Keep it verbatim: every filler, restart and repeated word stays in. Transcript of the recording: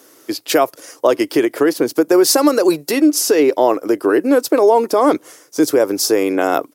He's chuffed like a kid at Christmas. But there was someone that we didn't see on the grid, and it's been a long time since we haven't seen uh,